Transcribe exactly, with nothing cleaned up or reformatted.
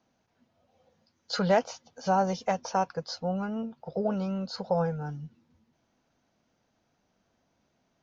Zuletzt sah sich Edzard gezwungen, Groningen zu räumen.